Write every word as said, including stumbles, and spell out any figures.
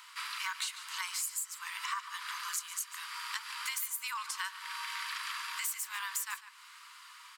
The actual place, this is where it happened all those years ago. And this is the altar. This is where I'm sat.